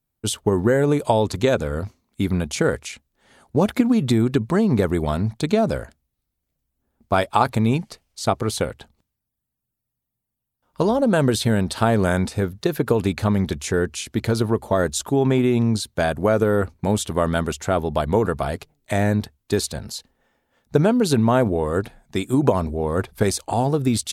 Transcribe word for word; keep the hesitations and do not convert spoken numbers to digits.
were rarely all together, even at church. What could we do to bring everyone together? By Akanit Saprasert. A lot of members here in Thailand have difficulty coming to church because of required school meetings, bad weather, most of our members travel by motorbike, and distance. The members in my ward, the Ubon ward, face all of these